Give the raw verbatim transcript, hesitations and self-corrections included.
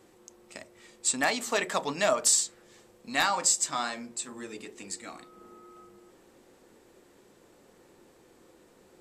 Okay, so now you've played a couple notes. Now it's time to really get things going.